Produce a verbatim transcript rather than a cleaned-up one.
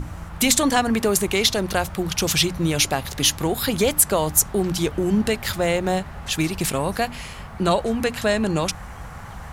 Diese Stunde haben wir mit unseren Gästen im Treffpunkt schon verschiedene Aspekte besprochen. Jetzt geht es um die unbequemen, schwierigen Fragen. Noch unbequemer, noch